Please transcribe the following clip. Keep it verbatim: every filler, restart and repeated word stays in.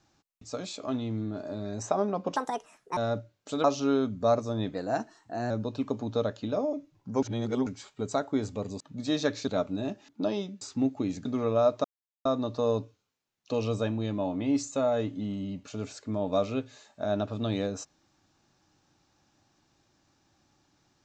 Coś o nim e, samym na początek. E, Przedważy bardzo niewiele, e, bo tylko półtora kilo. W ogóle nie lubić w plecaku, jest bardzo gdzieś jak średny. No i smukły i dużo lata, no to to, że zajmuje mało miejsca i przede wszystkim mało waży, e, na pewno jest